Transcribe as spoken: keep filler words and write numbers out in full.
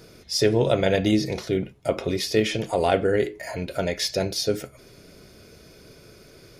Civil amenities include a police station, a library, and an extensive